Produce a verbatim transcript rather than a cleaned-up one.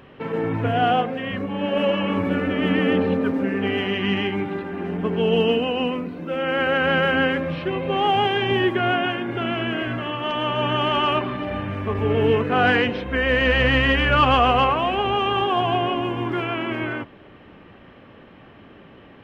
Wer die Mondlicht blinkt, wohnst in schweigende Nacht, wo kein Speer